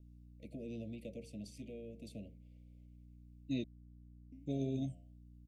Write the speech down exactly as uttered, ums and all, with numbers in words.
Es como de dos mil catorce, no sé si lo, te suena. Sí, pues,